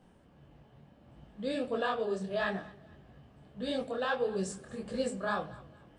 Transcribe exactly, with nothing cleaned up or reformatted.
doing collab with Rihanna, doing collab with Chris Brown.